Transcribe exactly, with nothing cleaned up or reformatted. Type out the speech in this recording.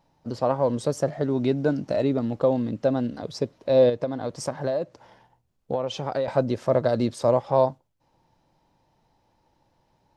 بصراحة هو المسلسل حلو جدا، تقريبا مكون من تمن او ست آه تمن او تسع حلقات، وارشح اي حد يتفرج عليه بصراحة.